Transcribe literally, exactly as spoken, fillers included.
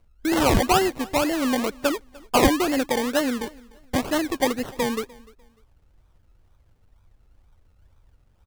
మీ ఆదాయ చిట్టాలో ఉన్న మొత్తం ఆందోళనకరంగా ఉంది, అశాంతి కలిగిస్తోంది.